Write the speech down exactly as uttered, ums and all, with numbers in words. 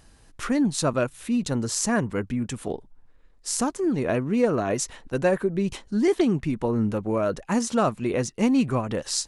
prints of our feet on the sand were beautiful. Suddenly I realized that there could be living people in the world as lovely as any goddess.